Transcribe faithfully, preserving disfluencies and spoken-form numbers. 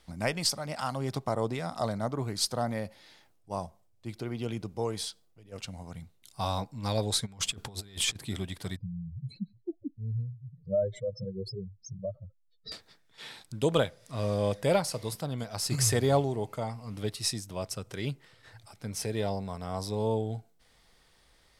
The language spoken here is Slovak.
Na jednej strane áno, je to paródia, ale na druhej strane, wow, tí, ktorí videli The Boys, vedia, o čom hovorím. A naľavo si môžete pozrieť všetkých ľudí, ktorí... Dobre, uh, teraz sa dostaneme asi k seriálu roka dvetisícdvadsaťtri a ten seriál má názov